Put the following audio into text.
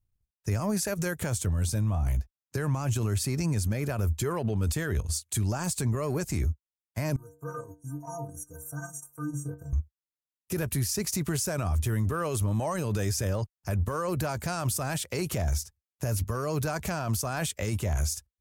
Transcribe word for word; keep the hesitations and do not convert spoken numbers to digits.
They always have their customers in mind. Their modular seating is made out of durable materials to last and grow with you. And with Burrow, you always get fast, free shipping. Get up to sixty percent off during Burrow's Memorial Day sale at burrow.com slash ACAST. That's burrow.com slash ACAST.